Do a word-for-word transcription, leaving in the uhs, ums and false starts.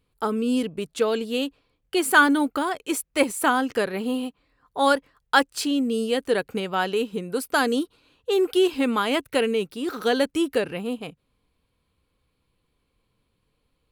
امیر بچولیے کسانوں کا استحصال کر رہے ہیں اور اچھی نیت رکھنے والے ہندوستانی ان کی حمایت کرنے کی غلطی کر رہے ہیں۔